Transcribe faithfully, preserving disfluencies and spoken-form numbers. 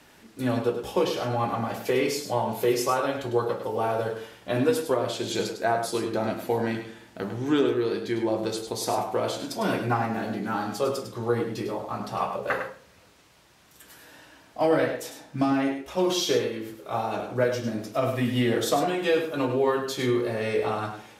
you know, the push I want on my face while I'm face lathering to work up the lather. And this brush has just absolutely done it for me. I really, really do love this Plus Soft brush. It's only like nine ninety-nine, so it's a great deal on top of it. All right, my post-shave uh, regimen of the year. So I'm going to give an award to a uh,